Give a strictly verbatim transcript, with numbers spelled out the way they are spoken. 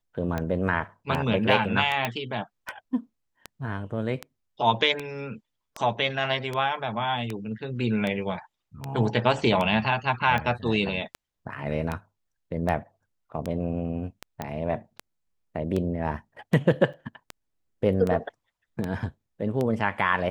คือมันเป็นหมากหมากมันเหมือนเล็กๆเนาะด่านหน้าที่แบบหมากตัวเล็กขอเป็นขอเป็นอะไรดีว่าแบบว่าอยู่บนเครื่องบินเลยดีกว่าอ๋อ ดูแต่ก็เสี่ยวนะถ้าถ้าพเออลาดก็ใช่ใช่ตุยเลยอะสายเลยเนาะเป็นแบบขอเป็นสายแบบสายบินดีกว่าเป็นแบบเออเป็นผู้บัญชาการเลย